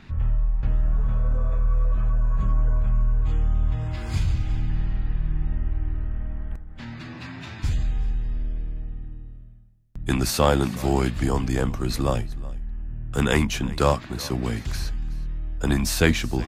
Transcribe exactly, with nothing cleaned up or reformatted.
In the silent void beyond the Emperor's light, an ancient darkness awakes, an insatiable